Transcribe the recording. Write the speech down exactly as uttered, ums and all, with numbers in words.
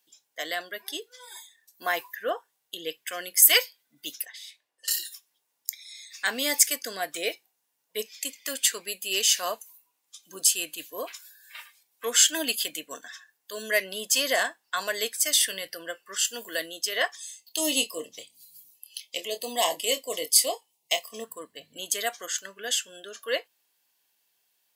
তাহলে আমরা কি মাইক্রো ইলেকট্রনিক্সের বিকাশ। আমি আজকে তোমাদের ব্যক্তিত্ব ছবি দিয়ে সব বুঝিয়ে দিব, প্রশ্ন লিখে দিব না। তোমরা নিজেরা আমার লেকচার শুনে তোমরা প্রশ্নগুলো নিজেরা তৈরি করবে। এগুলো তোমরা আগেও করেছো, এখনো করবে। নিজেরা প্রশ্নগুলো সুন্দর করে